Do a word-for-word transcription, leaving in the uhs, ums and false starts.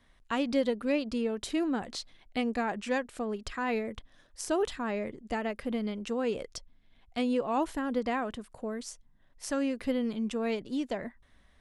I did a great deal too much and got dreadfully tired, so tired that I couldn't enjoy it. And you all found it out, of course, so you couldn't enjoy it either.